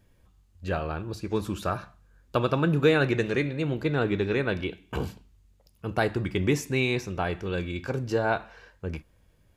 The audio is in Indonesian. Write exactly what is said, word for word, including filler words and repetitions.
jalan meskipun susah. Teman-teman juga yang lagi dengerin ini mungkin yang lagi dengerin lagi entah itu bikin bisnis, entah itu lagi kerja, lagi